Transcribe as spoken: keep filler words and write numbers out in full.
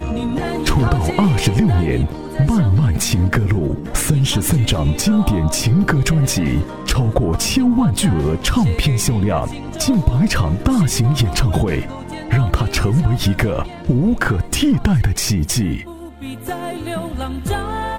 出道二十六年，漫漫情歌路，三十三张经典情歌专辑，超过千万巨额唱片销量，近百场大型演唱会，让它成为一个无可替代的奇迹。